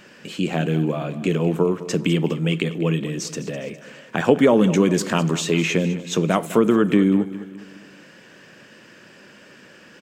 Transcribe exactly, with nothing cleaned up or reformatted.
he had to uh, get over to be able to make it what it is today. I hope you all enjoy this conversation. So without further ado,